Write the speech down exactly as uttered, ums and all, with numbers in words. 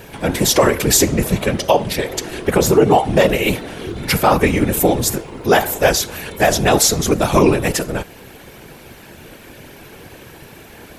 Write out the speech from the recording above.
and historically significant object, because there are not many Trafalgar uniforms that left. There's, there's Nelson's with the hole in it at the